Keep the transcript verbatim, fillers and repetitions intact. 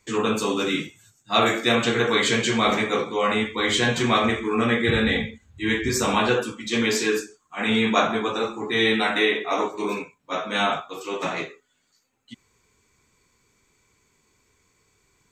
लोटन चौधरी हा व्यक्ती आमच्याकडे पैशांची मागणी करतो आणि पैशांची मागणी पूर्ण न केल्याने ही व्यक्ती समाजात चुकीचे मेसेज आणि बातमीपत्रात खोटे नाटे आरोप करून बातम्या पसरवत आहे.